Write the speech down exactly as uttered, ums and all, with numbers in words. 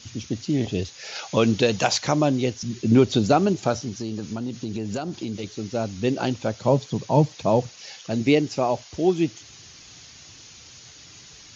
spezifisch ist. Und äh, das kann man jetzt nur zusammenfassend sehen. Man nimmt den Gesamtindex und sagt, wenn ein Verkaufsdruck auftaucht, dann werden zwar auch positiv